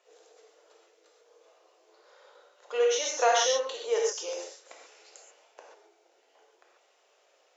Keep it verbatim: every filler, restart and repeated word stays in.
включи страшилки детские